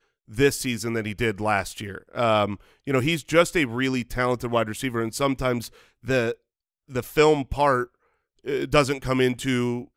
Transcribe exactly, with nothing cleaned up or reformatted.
this season than he did last year. Um, you know, he's just a really talented wide receiver, and sometimes the the film part uh, doesn't come into